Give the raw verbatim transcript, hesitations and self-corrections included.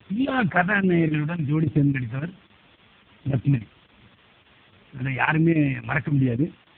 எல்லா கதாநாயகர்களுடன் ஜோடி சேர்ந்து நடித்தவர் லட்சுமி. அதில் யாருமே மறக்க முடியாது.